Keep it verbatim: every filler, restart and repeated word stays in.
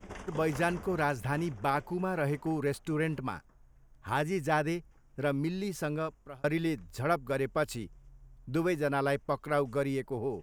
अजरबैजानको राजधानी बाकुमा रहेको रेस्टुरेन्टमा हाजिजादे र मिल्लीसँग प्रहरीले झडप गरेपछि दुवैजनालाई पक्राउ गरिएको हो।